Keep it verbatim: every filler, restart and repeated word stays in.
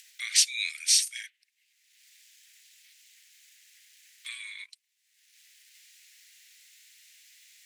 そうなんですね。